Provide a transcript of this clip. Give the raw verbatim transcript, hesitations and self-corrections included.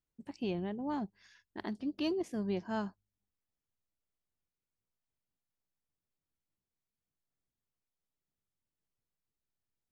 phát hiện ra đúng không? Là anh chứng kiến cái sự việc ha.